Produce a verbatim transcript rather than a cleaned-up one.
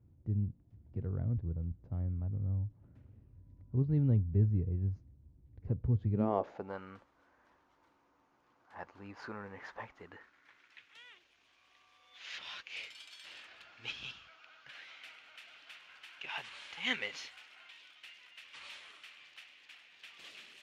didn't get around to it on time. I don't know. I wasn't even like busy. I just kept pushing it off, and then I had to leave sooner than expected. Fuck me. God damn it.